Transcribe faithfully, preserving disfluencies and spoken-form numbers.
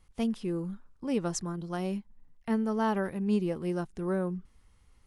"Thank you. Leave us, Mondelez." And the latter immediately left the room.